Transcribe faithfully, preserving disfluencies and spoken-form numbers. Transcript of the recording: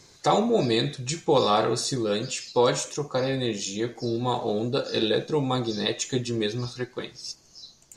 Tal momento dipolar oscilante pode trocar energia com uma onda eletromagnética de mesma frequência.